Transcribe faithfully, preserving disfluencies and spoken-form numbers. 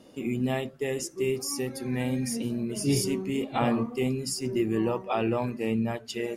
The United States settlements in Mississippi and Tennessee developed along the Natchez River.